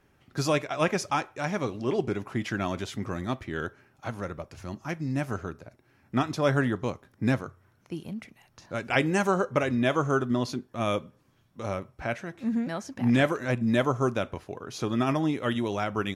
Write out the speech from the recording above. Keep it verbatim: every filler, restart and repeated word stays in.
Because like like I, I I have a little bit of creature knowledge just from growing up here. I've read about the film. I've never heard that. Not until I heard of your book. Never. The internet. I, I never heard, but I never heard of Millicent uh, uh, Patrick. Mm-hmm. Millicent Patrick. Never. I'd never heard that before. So not only are you elaborating